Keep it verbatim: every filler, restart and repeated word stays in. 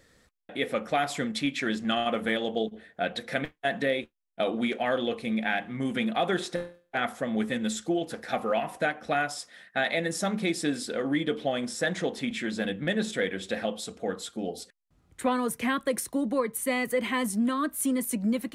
If a classroom teacher is not available uh, to come in that day, uh, we are looking at moving other staff from within the school to cover off that class, uh, and in some cases, uh, redeploying central teachers and administrators to help support schools. Toronto's Catholic School Board says it has not seen a significant